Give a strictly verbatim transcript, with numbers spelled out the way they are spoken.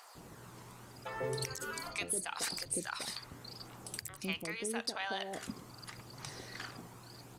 Good stuff, good stuff. Okay, go use that toilet.